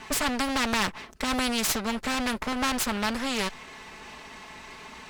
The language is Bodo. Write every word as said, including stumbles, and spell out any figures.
सानदों नामा गामिनि सुबुंफ्रा नोंखौ मान सनमान होयो?